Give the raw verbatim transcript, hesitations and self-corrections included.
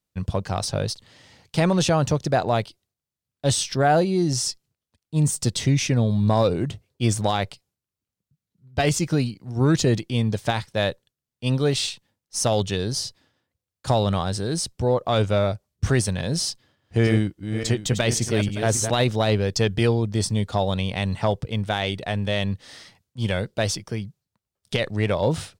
and podcast host, came on the show and talked about like Australia's institutional mode is like basically rooted in the fact that English soldiers, colonizers, brought over prisoners who to, to, to basically as slave labor to build this new colony and help invade and then, you know, basically get rid of